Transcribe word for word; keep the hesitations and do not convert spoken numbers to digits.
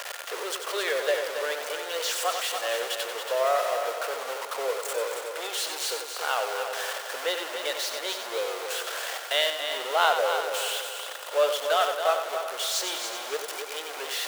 It was clear they could bring English functionaries to the bar of the criminal court for abuses of power committed against Negroes and mulattoes was not a popular proceeding with the English